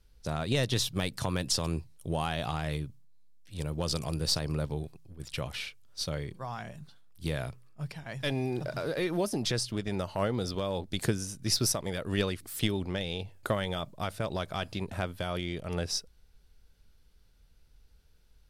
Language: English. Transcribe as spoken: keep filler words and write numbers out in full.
Uh, yeah, just make comments on why I, you know, wasn't on the same level with Josh. So right, yeah, okay. And uh, it wasn't just within the home as well, because this was something that really fueled me growing up. I felt like I didn't have value unless